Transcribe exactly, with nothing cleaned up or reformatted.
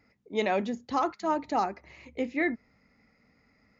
You know, just talk, talk, talk. If you're